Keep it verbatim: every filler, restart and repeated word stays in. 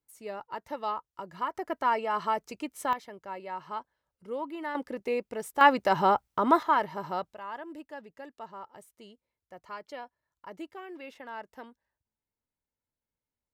स्य अथवा अघातकतायाः चिकित्साशङ्कायाः रोगिणां कृते प्रस्तावितः अमहार्हः प्रारम्भिकविकल्पः अस्ति, तथा च अधिकान्वेषणार्थं